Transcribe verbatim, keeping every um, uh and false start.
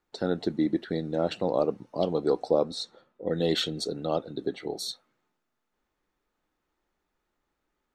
tended to be between national auto automobile clubs or nations and not individuals.